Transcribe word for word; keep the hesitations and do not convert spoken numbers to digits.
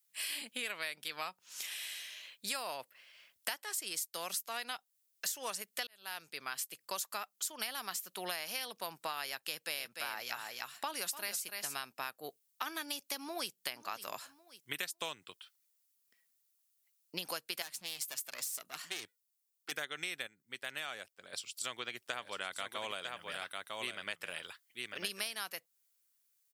Hirveän kiva. Joo, tätä siis torstaina suosittelen lämpimästi, koska sun elämästä tulee helpompaa ja kepeämpää ja, ja paljon stressittävämpää, kun anna niiden muitten katoa. Mites tontut? Niin kuin, että pitääkö niistä stressata? Niin. Pitääkö niiden, mitä ne ajattelee susta? Se on kuitenkin tähän vuoden aika oleellinen. Tähän vuoden aika oleellinen. Viime metreillä. Viime niin metreillä. Meinaat, että